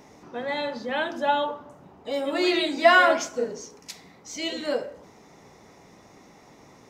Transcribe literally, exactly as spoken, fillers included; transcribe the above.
My name is Young Joe. And, and we the youngsters. See, look.